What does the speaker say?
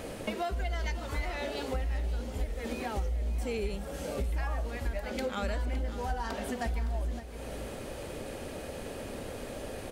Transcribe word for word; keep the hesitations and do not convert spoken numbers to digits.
Y vos que la comida es bien buena este día. Sí. Sabe buena. Ahora sí. Todas las recetas que hemos